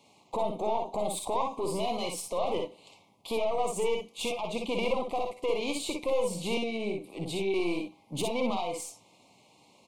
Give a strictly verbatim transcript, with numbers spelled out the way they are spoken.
com, com os corpos, né, na história, que elas adquiriram características de, de, de animais.